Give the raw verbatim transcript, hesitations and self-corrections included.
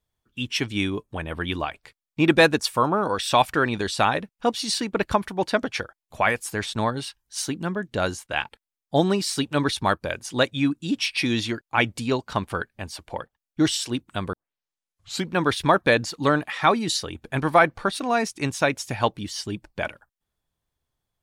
each of you whenever you like. Need a bed that's firmer or softer on either side? Helps you sleep at a comfortable temperature. Quiets their snores? Sleep Number does that. Only Sleep Number smart beds let you each choose your ideal comfort and support. Your Sleep Number. Sleep Number smart beds learn how you sleep and provide personalized insights to help you sleep better.